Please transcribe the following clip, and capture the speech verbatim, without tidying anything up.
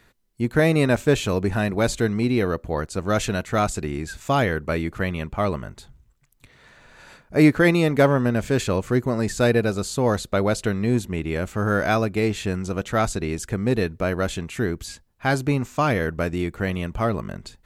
Ukrainian official behind Western media reports of Russian atrocities fired by Ukrainian parliament. A Ukrainian government official frequently cited as a source by Western news media for her allegations of atrocities committed by Russian troops has been fired by the Ukrainian parliament,